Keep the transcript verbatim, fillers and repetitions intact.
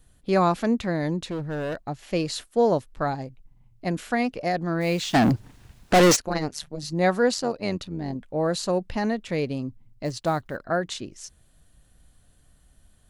He often turned to her a face full of pride and frank admiration, but his glance was never so intimate or so penetrating as Doctor Archie's.